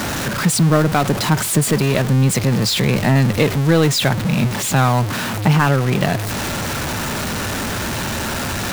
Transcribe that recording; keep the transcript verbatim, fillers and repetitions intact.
Kristen wrote about the toxicity of the music industry, and it really struck me. So I had to read it.